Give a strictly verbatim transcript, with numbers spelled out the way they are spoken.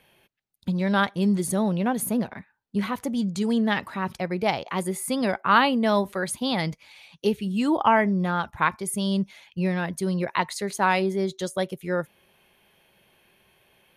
and you're not in the zone, you're not a singer. You have to be doing that craft every day. As a singer, I know firsthand, if you are not practicing, you're not doing your exercises, just like if you're